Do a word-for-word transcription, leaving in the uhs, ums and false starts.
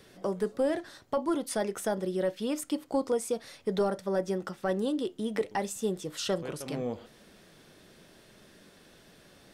эл дэ пэ эр поборются Александр Ерофеевский в Котласе, Эдуард Володенков в Онеге и Игорь Арсентьев в Шенкурске. Поэтому...